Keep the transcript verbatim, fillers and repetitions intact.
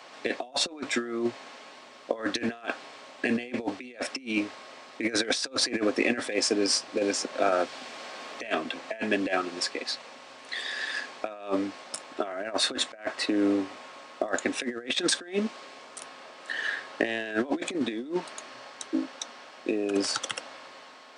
It also withdrew or did not enable B F D because they're associated with the interface that is that is uh, downed, admin down in this case. Um, all right, I'll switch back to our configuration screen. And what we can do is